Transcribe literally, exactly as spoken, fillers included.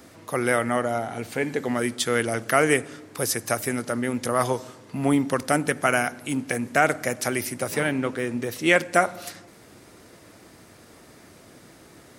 con Leonora al frente, como ha dicho el alcalde, pues se está haciendo también un trabajo muy importante para intentar que estas licitaciones no queden desiertas.